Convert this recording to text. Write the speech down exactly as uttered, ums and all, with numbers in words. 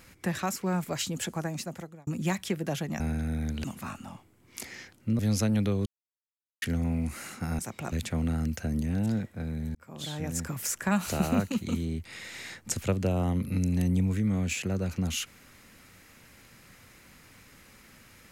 te hasła właśnie przekładają się na programy. Jakie wydarzenia planowano? W nawiązaniu do chwilą leciał na antenie. Kora Jackowska. Tak, i co prawda nie mówimy o śladach naszych